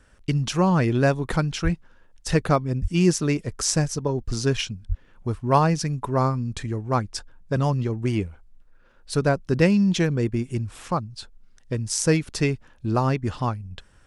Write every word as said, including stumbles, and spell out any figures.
In dry, level country, take up an easily accessible position with rising ground to your right and on your rear, so that the danger may be in front and safety lie behind.